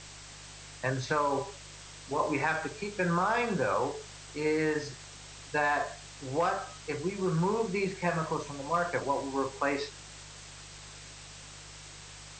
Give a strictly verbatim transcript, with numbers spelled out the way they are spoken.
And so what we have to keep in mind, though, is that what if we remove these chemicals from the market, what will replace